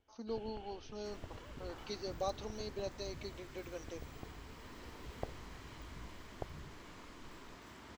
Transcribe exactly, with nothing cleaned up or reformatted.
काफी लोग उसमें बाथरूम में ही रहते हैं एक एक डेढ़ डेढ़ घंटे।